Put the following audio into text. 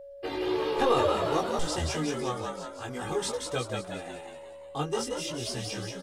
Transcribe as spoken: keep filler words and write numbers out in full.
Hello, and welcome to Century of Love. I'm your host, Doug Doug. On this edition of Century,